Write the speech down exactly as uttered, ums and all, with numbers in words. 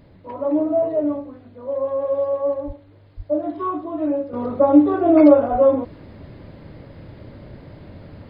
tanto de no